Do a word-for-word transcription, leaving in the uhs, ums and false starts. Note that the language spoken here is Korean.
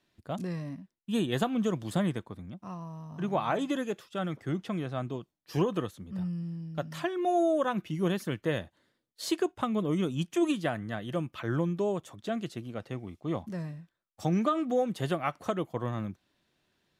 네. 이게 예산 문제로 무산이 됐거든요. 아... 그리고 아이들에게 투자하는 교육청 예산도 줄어들었습니다. 음... 그러니까 탈모랑 비교를 했을 때 시급한 건 오히려 이쪽이지 않냐 이런 반론도 적지 않게 제기가 되고 있고요. 네. 건강보험 재정 악화를 거론하는